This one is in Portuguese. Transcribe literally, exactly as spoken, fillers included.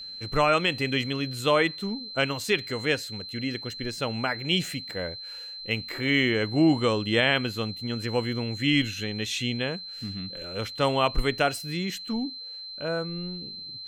E, provavelmente em dois mil e dezoito, a não ser que houvesse uma teoria da conspiração magnífica em que a Google e a Amazon tinham desenvolvido um vírus na China, uhum. eles estão a aproveitar-se disto um,